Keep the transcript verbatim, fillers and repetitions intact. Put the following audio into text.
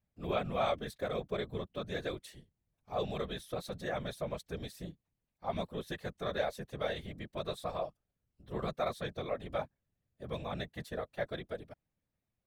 ନୂଆ ନୂଆ ଆବିଷ୍କାର ଉପରେ ଗୁରୁତ୍ୱ ଦିଆଯାଉଛି, ଆଉ ମୋର ବିଶ୍ୱାସ ଯେ ଆମେ ସମସ୍ତେ ମିଶି ଆମ କୃଷି କ୍ଷେତ୍ରରେ ଆସିଥିବା ଏହି ବିପଦ ସହ ଦୃଢ଼ତାର ସହିତ ଲଢ଼ିବା ଏବଂ ଅନେକ କିଛି ରକ୍ଷା କରିପାରିବା।